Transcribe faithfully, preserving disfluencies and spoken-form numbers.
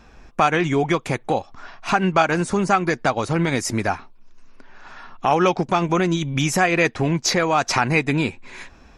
발을 요격했고 한 발은 손상됐다고 설명했습니다. 아울러 국방부는 이 미사일의 동체와 잔해 등이